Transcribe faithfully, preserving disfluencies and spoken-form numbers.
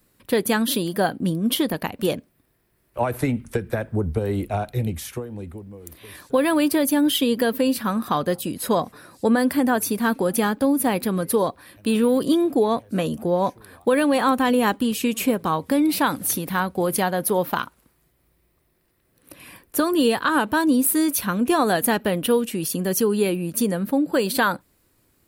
这将是一个明智的改变。I think that that would be an extremely good move. 我认为这将是一个非常好的举措。我们看到其他国家都在这么做，比如英国、美国。我认为澳大利亚必须确保跟上其他国家的做法。总理阿尔巴尼斯强调了在本周举行的就业与技能峰会上，